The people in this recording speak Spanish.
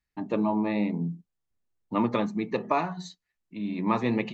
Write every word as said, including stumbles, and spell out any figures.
La neta no me, no me transmite paz y más bien me